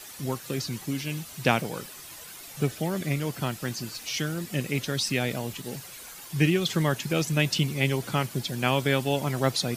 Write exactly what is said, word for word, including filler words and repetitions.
workplace inclusion dot org. The Forum Annual Conference is SHRM and H R C I eligible. Videos from our two thousand nineteen annual conference are now available on our website